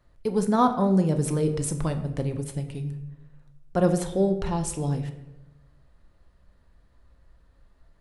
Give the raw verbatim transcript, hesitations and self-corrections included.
It was not only of his late disappointment that he was thinking, but of his whole past life.